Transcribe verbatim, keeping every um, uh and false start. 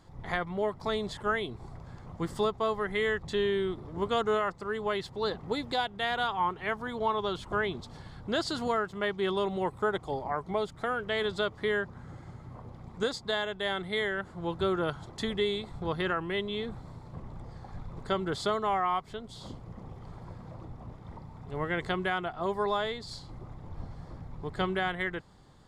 have more clean screen. We flip over here to, we'll go to our three-way split. We've got data on every one of those screens. And this is where it's maybe a little more critical. Our most current data is up here. This data down here, we'll go to two D, we'll hit our menu, we'll come to sonar options, and we're gonna come down to overlays. We'll come down here to